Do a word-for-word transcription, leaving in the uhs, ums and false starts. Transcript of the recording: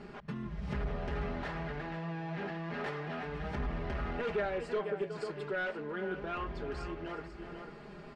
Hey guys, don't forget to subscribe and ring the bell to receive notifications.